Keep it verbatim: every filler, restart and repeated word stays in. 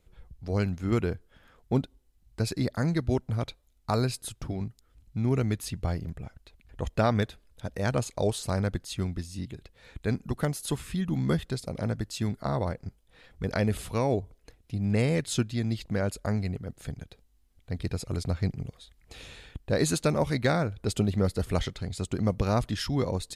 wollen würde und dass er ihr angeboten hat, alles zu tun, nur damit sie bei ihm bleibt. Doch damit hat er das Aus seiner Beziehung besiegelt. Denn du kannst so viel du möchtest an einer Beziehung arbeiten. Wenn eine Frau die Nähe zu dir nicht mehr als angenehm empfindet, dann geht das alles nach hinten los. Da ist es dann auch egal, dass du nicht mehr aus der Flasche trinkst, dass du immer brav die Schuhe ausziehst,